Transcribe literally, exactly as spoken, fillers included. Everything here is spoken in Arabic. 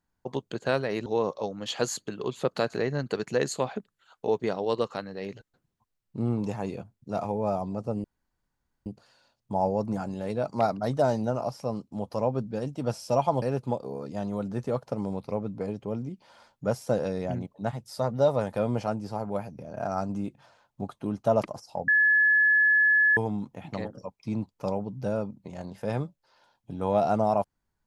الترابط بتاع العيلة هو أو مش حاسس بالألفة بتاعة العيلة، أنت بتلاقي صاحب هو بيعوضك عن العيلة. امم دي حقيقة. لا هو عامة معوضني عن العيلة، مع- بعيدا عن ان انا اصلا مترابط بعيلتي، بس الصراحة بعيلة م... يعني والدتي اكتر من مترابط بعيلة والدي. بس آه، مم. يعني من ناحية الصاحب ده، فانا كمان مش عندي صاحب واحد، يعني انا عندي ممكن تقول ثلاث اصحاب. هم احنا جامد. مترابطين الترابط ده، يعني فاهم، اللي هو انا اعرف